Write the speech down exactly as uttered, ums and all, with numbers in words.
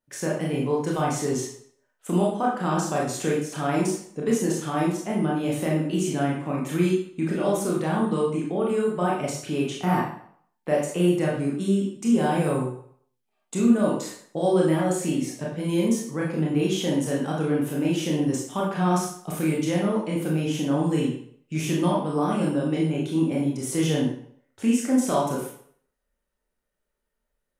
Alexa-enabled devices. For more podcasts by The Straits Times, The Business Times, and Money F M eighty-nine point three, you can also download the Audio by S P H app. That's A W E D I O. Do note, all analyses, opinions, recommendations, and other information in this podcast are for your general information only. You should not rely on them in making any decision. Please consult a